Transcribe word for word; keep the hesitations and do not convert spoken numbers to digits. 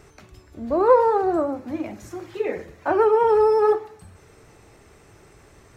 Boo! Hey, I'm still here. Oh.